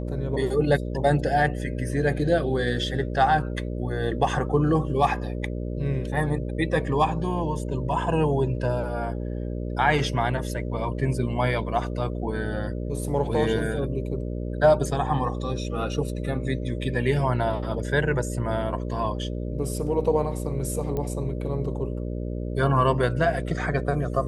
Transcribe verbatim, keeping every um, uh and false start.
تانية بحر بيقول لك تبقى انت قاعد في الجزيره كده والشاليه بتاعك والبحر كله لوحدك. امم. فاهم؟ انت بيتك لوحده وسط البحر، وانت عايش مع نفسك بقى، وتنزل الميه براحتك و... بس ما و... رحتهاش انت قبل كده؟ لا بصراحه ما رحتهاش، شفت كام فيديو كده ليها وانا بفر بس ما رحتهاش. بس بيقولوا طبعا احسن من الساحل واحسن من الكلام ده كله. يا نهار ابيض، لا اكيد حاجه تانية طبعا.